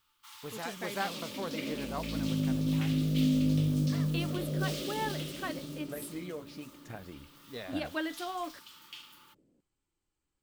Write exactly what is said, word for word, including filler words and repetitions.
Was that was that before they did it up when it was kind of tiny? It was kind. Well, it's kind of it's like New York chic tatty. Yeah. Yeah. Well, it's all.